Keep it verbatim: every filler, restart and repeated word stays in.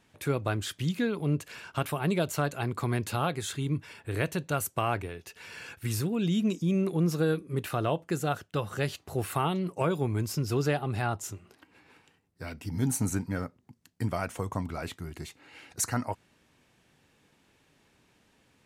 beim Spiegel und hat vor einiger Zeit einen Kommentar geschrieben, rettet das Bargeld. Wieso liegen Ihnen unsere, mit Verlaub gesagt, doch recht profanen Euromünzen so sehr am Herzen? Ja, die Münzen sind mir in Wahrheit vollkommen gleichgültig. Es kann auch